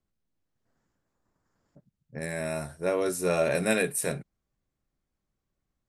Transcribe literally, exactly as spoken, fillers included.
Yeah, that was uh and then it sent